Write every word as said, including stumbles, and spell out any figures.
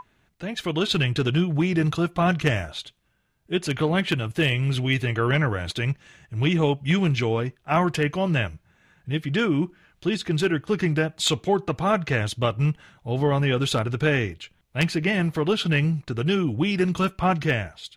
Thanks for listening to the new Weed and Cliff podcast. It's a collection of things we think are interesting, and we hope you enjoy our take on them. And if you do, please consider clicking that Support the Podcast button over on the other side of the page. Thanks again for listening to the new Weed and Cliff podcast.